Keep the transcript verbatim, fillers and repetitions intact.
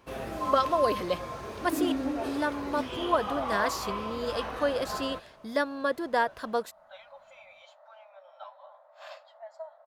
ꯑꯃ ꯑꯣꯏꯍꯜꯂꯦ꯫ ꯃꯁꯤ ꯂꯝ ꯃꯄꯨ ꯑꯗꯨꯅ ꯁꯤꯟꯃꯤ ꯑꯩꯈꯣꯏ ꯑꯁꯤ ꯂꯝ ꯑꯗꯨꯗ ꯊꯕꯛ